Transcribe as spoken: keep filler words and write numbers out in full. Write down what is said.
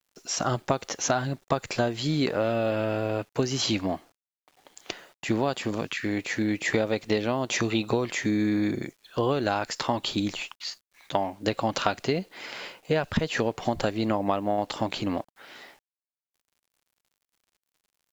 ça impacte, ça impacte la vie euh, positivement. Tu vois, tu vois, tu, tu, tu es avec des gens, tu rigoles, tu relaxes, tranquille, tu t'en décontracté, et après tu reprends ta vie normalement, tranquillement.